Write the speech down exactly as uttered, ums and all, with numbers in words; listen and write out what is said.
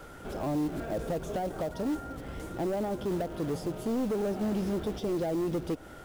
on uh, textile cotton, and when I came back to the city there was no reason to change. I knew the